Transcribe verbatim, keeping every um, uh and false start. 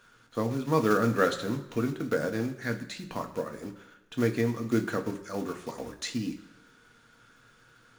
So his mother undressed him, put him to bed, and had the teapot brought in to make him a good cup of elderflower tea.